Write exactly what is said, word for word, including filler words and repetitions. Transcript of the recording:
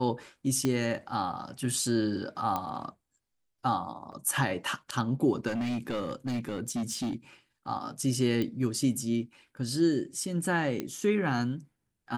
一些啊、呃，就是啊啊、呃呃、采糖糖果的那个那个机器啊、呃，这些游戏机。可是现在虽然啊、